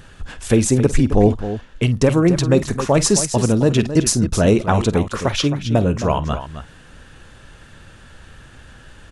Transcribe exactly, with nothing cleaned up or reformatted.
Facing the people, endeavouring to make the crisis of an alleged Ibsen play out of a crashing melodrama.